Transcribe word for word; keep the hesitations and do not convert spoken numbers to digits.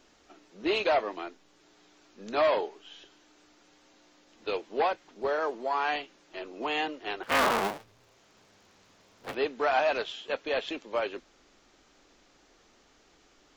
the government knows the what, where, why, and when, and how. They I had a F B I supervisor